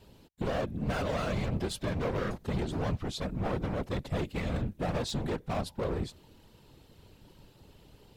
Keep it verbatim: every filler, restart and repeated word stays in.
that not allowing him to spend over, I think it's one percent more than what they take in, that has some good possibilities.